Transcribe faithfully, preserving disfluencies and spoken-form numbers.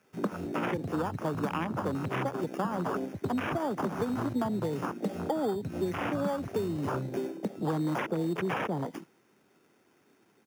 Simply upload your anthem, set your price, and sell to Vinted members, all with zero fees. When the stage is set.